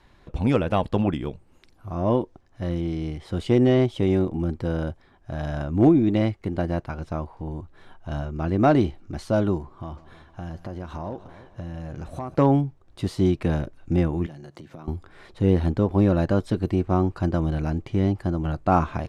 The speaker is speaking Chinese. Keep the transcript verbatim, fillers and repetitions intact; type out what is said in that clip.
朋友来到东部旅游。好，呃，首先呢，先用我们的呃母语呢跟大家打个招呼，呃，马里马里马萨路哈，呃，大家好，呃，花东就是一个没有污染的地方，所以很多朋友来到这个地方，看到我们的蓝天，看到我们的大海，